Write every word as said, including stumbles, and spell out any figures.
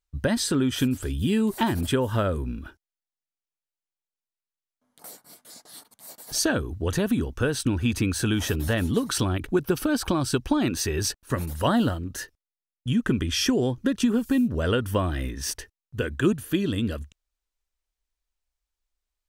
Best solution for you and your home. So, whatever your personal heating solution then looks like with the first-class appliances from Vaillant, you can be sure that you have been well advised. The good feeling of